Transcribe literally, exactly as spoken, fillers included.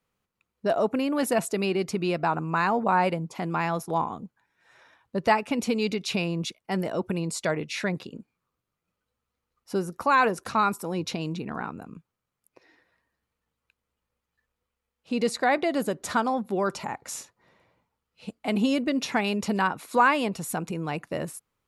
The opening was estimated to be about a mile wide and ten miles long, but that continued to change and the opening started shrinking. So the cloud is constantly changing around them. He described it as a tunnel vortex, and he had been trained to not fly into something like this,